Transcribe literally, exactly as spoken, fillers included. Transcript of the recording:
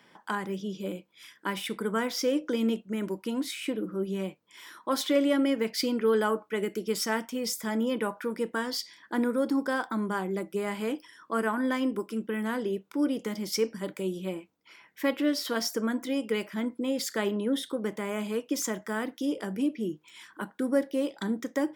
आ रही है। आज शुक्रवार से क्लिनिक में बुकिंग्स शुरू हुई है। ऑस्ट्रेलिया में वैक्सीन रोल आउट प्रगति के साथ ही स्थानीय डॉक्टरों के पास अनुरोधों का अंबार लग गया है और ऑनलाइन बुकिंग प्रणाली पूरी तरह से भर गई है। फेडरल स्वास्थ्य मंत्री ग्रेग हंट ने स्काई न्यूज़ को बताया है कि सरकार की अभी भी अक्टूबर के अंत तक